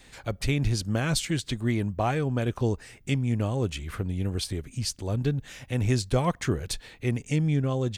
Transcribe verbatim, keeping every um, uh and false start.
obtained his master's degree in biomedical immunology from the University of East London and his doctorate in immunology